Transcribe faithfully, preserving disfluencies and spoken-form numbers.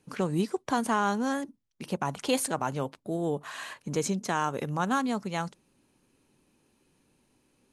그런 위급한 상황은 이렇게 많이 케이스가 많이 없고, 이제 진짜 웬만하면 그냥